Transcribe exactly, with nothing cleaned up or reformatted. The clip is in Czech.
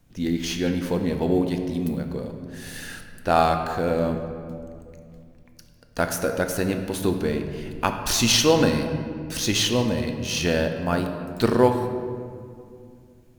té jejich šílené formě v obou těch týmů, jako jo, tak, tak, tak stejně postoupí. A přišlo mi, přišlo mi, že mají trochu,